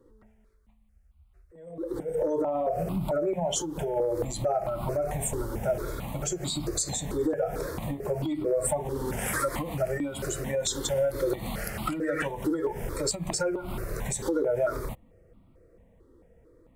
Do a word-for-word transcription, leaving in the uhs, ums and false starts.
Ahora, para mí es un asunto bisbarra, acordar que é fundamental. Eu penso que se, se se pudera eh, cumplir o fago na medida das posibilidades un chamamento de previa todo, primero, que a xente saiba que se pode gañar.